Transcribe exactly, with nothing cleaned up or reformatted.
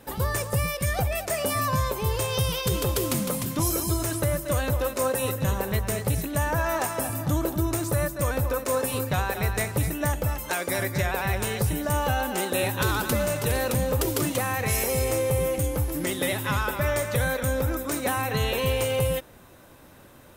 दूर दूर से तोय तो गोरी काले देखिसला, दूर दूर से तोय तो गोरी काले देखिसला। अगर चाहिसला मिले आबे जरूर बुया रे, मिले आबे जरूर बुया रे।